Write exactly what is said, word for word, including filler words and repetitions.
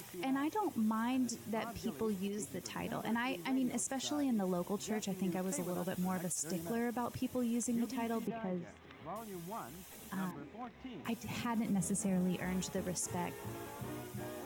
And I don't mind that people use the title. And I, I mean, especially in the local church, I think I was a little bit more of a stickler about people using the title because uh, I hadn't necessarily earned the respect